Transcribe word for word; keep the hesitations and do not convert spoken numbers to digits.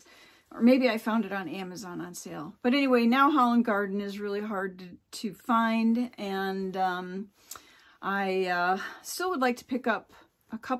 Or maybe I found it on Amazon on sale. But anyway, now Holland Garden is really hard to, to find. And um, I uh, still would like to pick up a couple